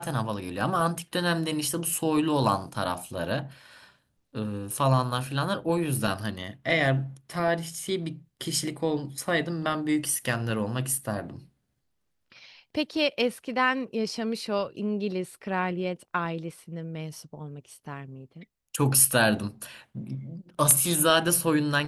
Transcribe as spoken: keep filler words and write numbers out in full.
zaten havalı geliyor. Ama antik dönemlerin işte bu soylu olan tarafları e, falanlar filanlar, o yüzden hani eğer tarihçi bir kişilik olsaydım ben Büyük İskender olmak isterdim. Peki eskiden yaşamış o İngiliz kraliyet ailesinin mensup olmak ister miydin? Çok isterdim. Asilzade soyundan